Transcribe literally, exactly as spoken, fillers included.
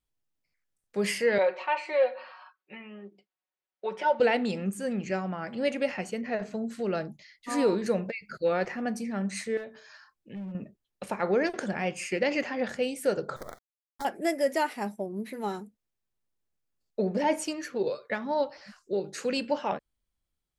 不是，它是，嗯，我叫不来名字，你知道吗？因为这边海鲜太丰富了，就是有一哦种贝壳，他们经常吃，嗯，法国人可能爱吃，但是它是黑色的壳，啊，那个叫海虹是吗？我不太清楚。然后我处理不好，